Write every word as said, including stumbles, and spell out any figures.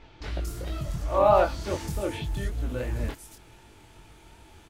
Oh, I feel so stupid lately.